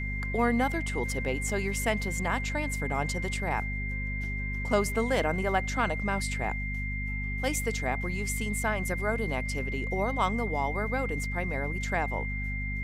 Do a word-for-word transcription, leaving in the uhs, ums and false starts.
or another tooltip eight so your scent is not transferred onto the trap. Close the lid on the electronic mouse trap. Place the trap where you've seen signs of rodent activity or along the wall where rodents primarily travel.